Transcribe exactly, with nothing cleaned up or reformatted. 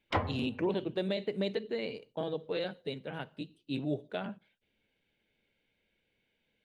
Y incluso tú te metes, métete cuando puedas, te entras aquí y buscas